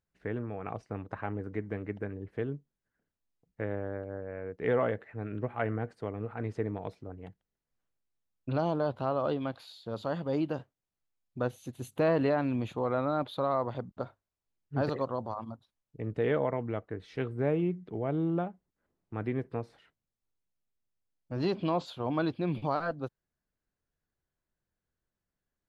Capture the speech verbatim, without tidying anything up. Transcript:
فيلم، وانا اصلا متحمس جدا جدا للفيلم. آه، ايه رأيك احنا نروح اي ماكس ولا نروح انهي سينما اصلا يعني؟ لا لا، تعالى اي ماكس، هي صحيح بعيدة بس تستاهل يعني المشوار، لأن انا بصراحة بحبها. انت عايز اجربها عامة. انت ايه اقرب لك، الشيخ زايد ولا مدينة نصر؟ مدينة نصر، هما الاتنين بعاد بس.